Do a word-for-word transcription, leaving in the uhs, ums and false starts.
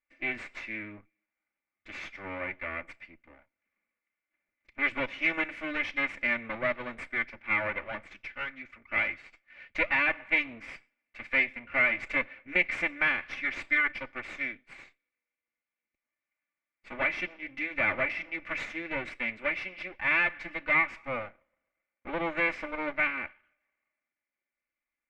is to destroy God's people. There's both human foolishness and malevolent spiritual power that wants to turn you from Christ, to add things to faith in Christ, to mix and match your spiritual pursuits. So why shouldn't you do that? Why shouldn't you pursue those things? Why shouldn't you add to the gospel? A little this, a little that.